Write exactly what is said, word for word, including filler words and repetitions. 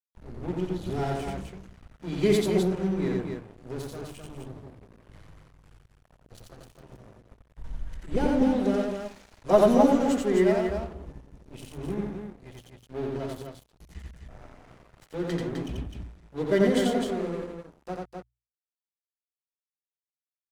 будет значить, и есть тому пример, достаточно много. Я думаю, да, возможно, что я исчезну, если свой глаз что-нибудь. Ну, конечно, так, так.